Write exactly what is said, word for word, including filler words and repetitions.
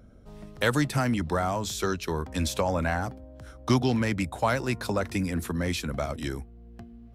Every time you browse, search, or install an app, Google may be quietly collecting information about you.